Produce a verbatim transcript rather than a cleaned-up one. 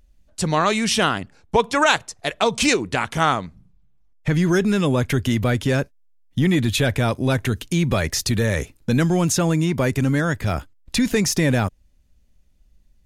Tomorrow you shine. Book direct at L Q dot com. Have you ridden an electric e-bike yet? You need to check out Lectric E-Bikes today, the number one selling e-bike in America. Two things stand out.